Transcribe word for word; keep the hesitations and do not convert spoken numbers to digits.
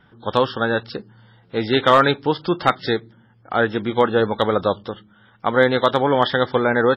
কথাও শোনা যাচ্ছে। এই যে কারণেই প্রস্তুত থাকছে আর যে বিপর্যয় মোকাবেলা দপ্তর। আমরা এই নিয়ে কথা বলবো, আমার সঙ্গে ফোন লাইনে রয়েছে